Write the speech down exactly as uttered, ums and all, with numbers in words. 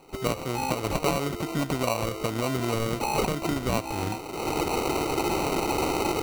vessels that were stylistically designed from London Ware, essentially Jocelyn.